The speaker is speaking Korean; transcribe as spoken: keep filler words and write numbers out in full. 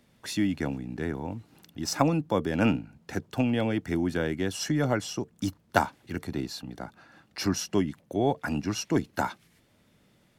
시의 경우인데요. 이 상훈법에는 대통령의 배우자에게 수여할 수 있다 이렇게 되어 있습니다. 줄 수도 있고 안 줄 수도 있다.